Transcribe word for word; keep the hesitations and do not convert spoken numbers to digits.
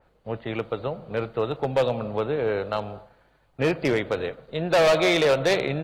மூச்சு இழுப்பதும் நிறுத்துவது கும்பகம் என்பது நாம் நிறுத்தி வைப்பது. இந்த வகையிலே வந்து